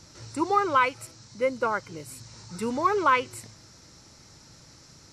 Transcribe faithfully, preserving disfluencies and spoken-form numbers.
Do more light than darkness. Do more light